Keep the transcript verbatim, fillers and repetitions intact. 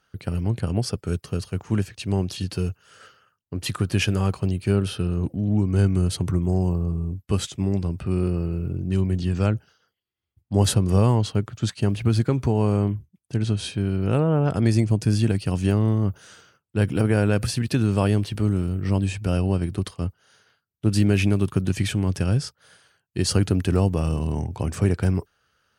Carrément, carrément, ça peut être très, très cool. Effectivement, un petit, euh, un petit côté Shannara Chronicles euh, ou même euh, simplement euh, post-monde un peu euh, néo-médiéval. Moi, ça me va. Hein. C'est vrai que tout ce qui est un petit peu... C'est comme pour euh, Tales of euh, ah là là, Amazing Fantasy là, qui revient. La, la, la possibilité de varier un petit peu le genre du super-héros avec d'autres, euh, d'autres imaginaires, d'autres codes de fiction m'intéresse. Et c'est vrai que Tom Taylor, bah, encore une fois, il a quand même